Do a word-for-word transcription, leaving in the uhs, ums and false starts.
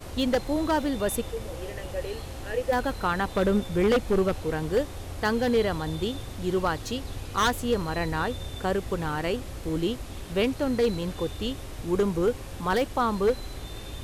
இந்த பூங்காவில் வசிக்கும் உயிரினங்களில் அரிதாக காணப்படும் வெள்ளைப்புருவ குரங்கு, தங்க நிற மந்தி, இருவாச்சி, ஆசிய மரநாய், கருப்பு நாரை, புலி, வெண்தொண்டை மீன்கொத்தி, உடும்பு, மலைப்பாம்பு